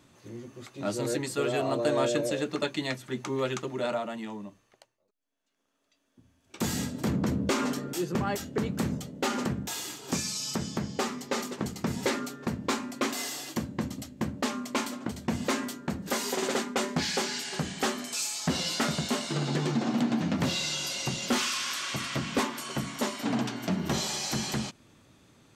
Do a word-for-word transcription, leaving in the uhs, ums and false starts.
Já jsem si myslel, že na té mášence, že to taky nějak splikuju a že to bude hrát ani hovno. Is my pick.